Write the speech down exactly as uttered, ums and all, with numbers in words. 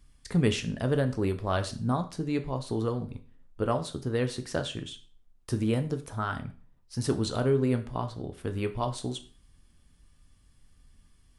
This commission evidently applies not to the apostles only, but also to their successors, to the end of time, since it was utterly impossible for the apostles